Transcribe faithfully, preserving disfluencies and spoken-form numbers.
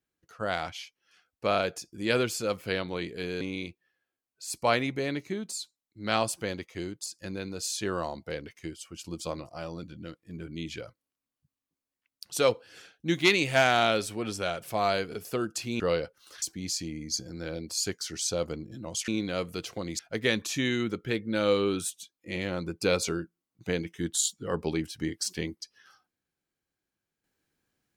crash. But the other subfamily is the spiny bandicoots, mouse bandicoots, and then the serom bandicoots, which lives on an island in Indonesia. So New Guinea has, what is that, five, thirteen Australia species, and then six or seven in Australia of the twenty. Again, two, the pig-nosed and the desert bandicoots are believed to be extinct.